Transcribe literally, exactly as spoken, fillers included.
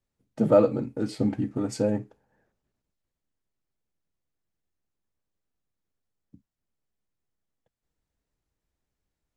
development, as some people are saying.